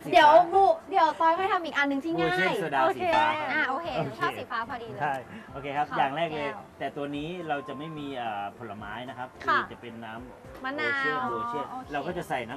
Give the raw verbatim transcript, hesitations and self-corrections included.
เดี๋ยวบุเดี๋ยวตอยค่อยทำอีกอันหนึ่งที่ง่ายโอเคอ่าโอเคชอบสีฟ้าพอดีเลยใช่โอเคครับอย่างแรกเลยแต่ตัวนี้เราจะไม่มีผลไม้นะครับจะเป็นน้ำมะนาวเราก็จะใส่น้ำ